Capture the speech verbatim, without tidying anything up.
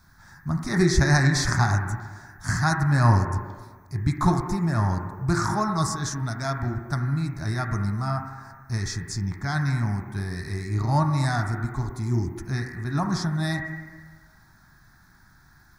מנקיביץ' היה איש חד, חד מאוד, ביקורתי מאוד. בכל נושא שהוא נגע בו, תמיד היה בו נימה של ציניקניות, אירוניה וביקורתיות. ולא משנה